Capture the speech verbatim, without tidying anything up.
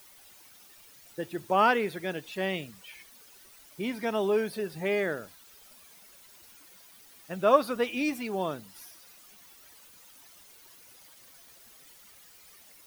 that your bodies are going to change. He's going to lose his hair. And those are the easy ones.